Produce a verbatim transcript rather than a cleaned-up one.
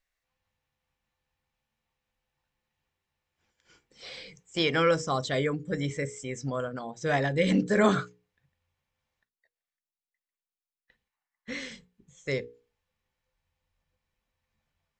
Sì, non lo so, cioè io un po' di sessismo lo noto, eh, là dentro. Sì.